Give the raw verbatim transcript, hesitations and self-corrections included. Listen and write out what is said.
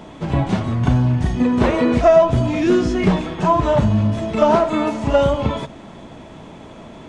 Ain't cold music on the Barbara flow.